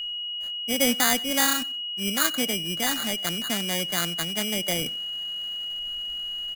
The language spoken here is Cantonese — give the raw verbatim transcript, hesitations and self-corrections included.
你哋快啲啦，姨媽佢哋而家喺錦上路站等緊你哋。